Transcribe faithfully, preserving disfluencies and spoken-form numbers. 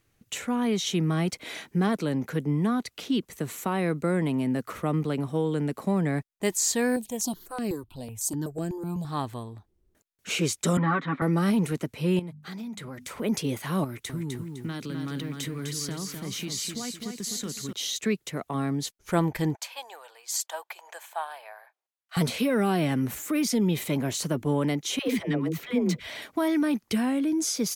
Try as she might, Madeline could not keep the fire burning in the crumbling hole in the corner that served as a fireplace in the one-room hovel. "She's done out of her mind with the pain, and into her twentieth hour, too," Madeline, Madeline muttered to herself as she swiped at the soot which streaked her arms from continually stoking the fire. "And here I am, freezing me fingers to the bone and chafing them with flint, while my darling sister